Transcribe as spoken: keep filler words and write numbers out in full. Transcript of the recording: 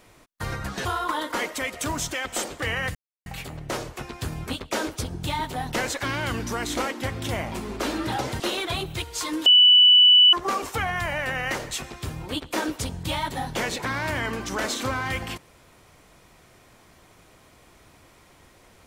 I take two steps back. We come together, cause I'm dressed like a cat. You know it ain't fiction, a real fact. We come together, cause I'm dressed like